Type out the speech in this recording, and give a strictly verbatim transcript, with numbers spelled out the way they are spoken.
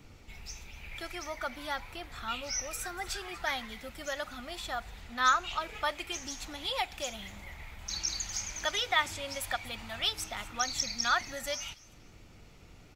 क्योंकि वो कभी आपके भावों को समझ ही नहीं पाएंगे, क्योंकि वो लोग हमेशा नाम और पद के बीच में ही अटके रहेंगे। Kabir Das in this couplet narrates that one should not visit